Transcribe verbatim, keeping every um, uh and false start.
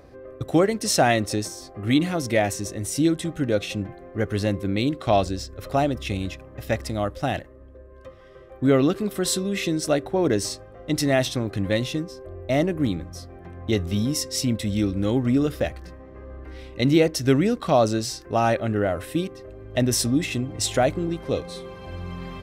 According to scientists, greenhouse gases and C O two production represent the main causes of climate change affecting our planet. We are looking for solutions like quotas, international conventions, and agreements, yet these seem to yield no real effect. And yet, the real causes lie under our feet, and the solution is strikingly close.